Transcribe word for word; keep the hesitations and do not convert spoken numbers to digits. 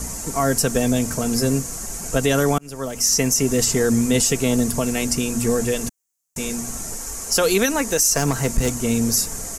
are to Bama and Clemson, but the other ones were like Cincy this year, Michigan in twenty nineteen, Georgia in twenty nineteen. So even like the semi-big games